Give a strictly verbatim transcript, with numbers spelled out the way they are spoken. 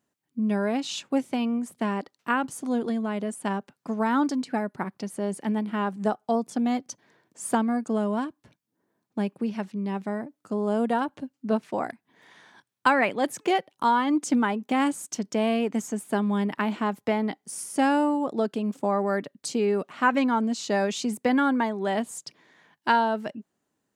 nourish with things that absolutely light us up, ground into our practices, and then have the ultimate summer glow up like we have never glowed up before. All right, let's get on to my guest today. This is someone I have been so looking forward to having on the show. She's been on my list of